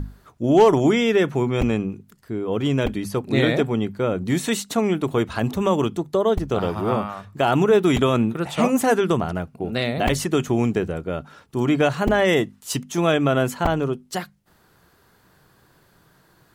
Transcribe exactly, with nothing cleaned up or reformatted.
오월 오일에 보면은 그 어린이날도 있었고 네. 이럴 때 보니까 뉴스 시청률도 거의 반토막으로 뚝 떨어지더라고요. 아하. 그러니까 아무래도 이런 그렇죠. 행사들도 많았고 네. 날씨도 좋은 데다가 또 우리가 하나에 집중할 만한 사안으로 쫙